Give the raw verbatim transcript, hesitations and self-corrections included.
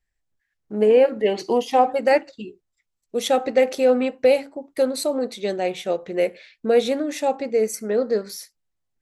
Meu Deus, o shopping daqui. O shopping daqui eu me perco porque eu não sou muito de andar em shopping, né? Imagina um shopping desse, meu Deus.